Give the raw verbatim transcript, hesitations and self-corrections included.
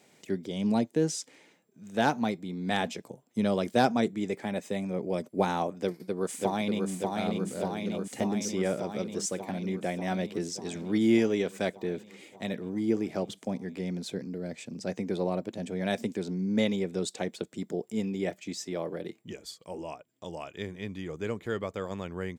your game like this, that might be magical. You know, like that might be the kind of thing that, like, wow, the the refining, the, the refining, uh, refining, uh, you know, tendency of, of this like kind of new dynamic is is really effective, and it really helps point your game in certain directions. I think there's a lot of potential here, and I think there's many of those types of people in the F G C already. Yes, a lot, a lot, and and you know they don't care about their online rank